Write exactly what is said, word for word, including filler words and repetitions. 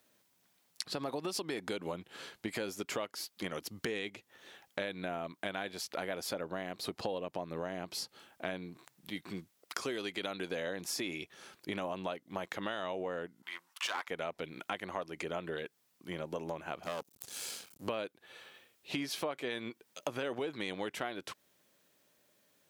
So I'm like, well, this will be a good one because the truck's, you know, it's big, and um, and I just I got a set of ramps. We pull it up on the ramps, and you can clearly get under there and see, you know, unlike my Camaro where you jack it up and I can hardly get under it, you know, let alone have help. But he's fucking there with me, and we're trying to. T-